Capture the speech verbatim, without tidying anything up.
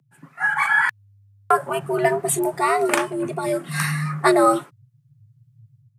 Pag may kulang pa sa mukha nyo, kung hindi pa kayo, ano,